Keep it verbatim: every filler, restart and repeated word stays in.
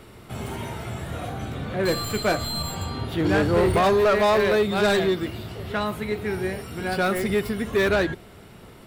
Evet, süper. Şimdi o vallahi vallahi evet, güzel aynen. girdik. Şansı getirdi. Bülent Şansı Bey. getirdik de Eray.